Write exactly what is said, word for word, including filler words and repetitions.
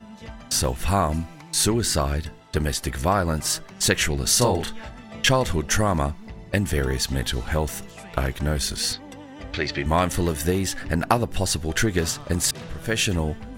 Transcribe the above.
self-harm, suicide, domestic violence, sexual assault, childhood trauma, and various mental health diagnoses. Please be mindful of these and other possible triggers and seek professional